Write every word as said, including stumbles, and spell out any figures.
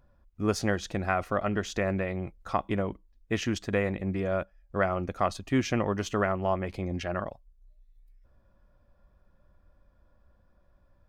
listeners can have for understanding, you know, issues today in India around the constitution or just around lawmaking in general?